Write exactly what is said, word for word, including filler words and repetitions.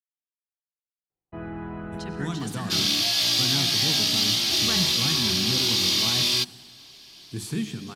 To purchase dark, but now it's a time. Right. Right in the middle of a life decision.